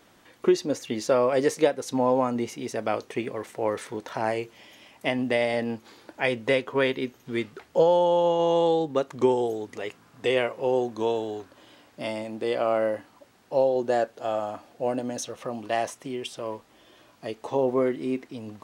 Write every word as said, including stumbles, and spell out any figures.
Christmas tree. So I just got the small one. This is about three or four foot high, and then I decorate it with all but gold. Like they are all gold, and they are all that uh, ornaments are from last year. So I covered it in